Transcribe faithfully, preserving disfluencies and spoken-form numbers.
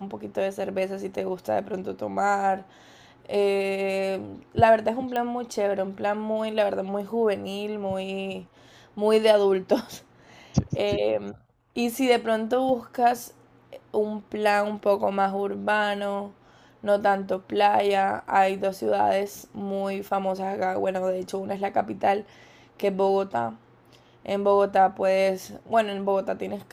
un poquito de cerveza si te gusta de pronto tomar. Eh, la verdad es un plan muy chévere, un plan muy, la verdad, muy juvenil, muy, muy de adultos. Eh, y si de pronto buscas un plan un poco más urbano, no tanto playa, hay dos ciudades muy famosas acá. Bueno, de hecho una es la capital, que es Bogotá. En Bogotá puedes, bueno, en Bogotá tienes